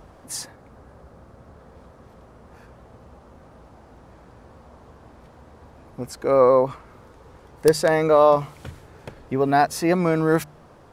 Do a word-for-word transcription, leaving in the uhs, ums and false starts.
Let's go this angle. You will not see a moonroof.